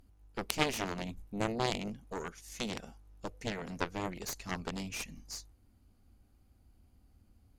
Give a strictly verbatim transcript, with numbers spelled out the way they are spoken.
Occasionally, Mumain or Fia appear in the various combinations.